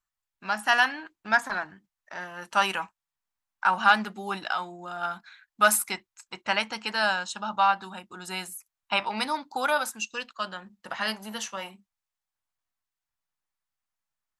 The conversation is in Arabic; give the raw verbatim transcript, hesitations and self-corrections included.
مثلا مثلا آه، طايرة او هاند بول او آه، باسكت. التلاتة كده شبه بعض وهيبقوا لذاذ. هيبقوا منهم كورة بس مش كرة قدم، تبقى حاجة جديدة شوية.